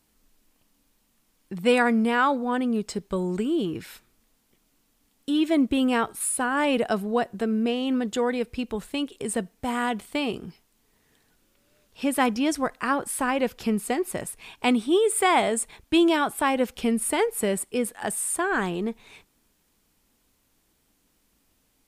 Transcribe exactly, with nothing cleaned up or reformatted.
They are now wanting you to believe, even being outside of what the main majority of people think is a bad thing. His ideas were outside of consensus. And he says being outside of consensus is a sign